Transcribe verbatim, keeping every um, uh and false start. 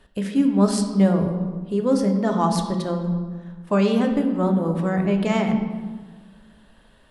If you must know, he was in the hospital, for he had been run over again.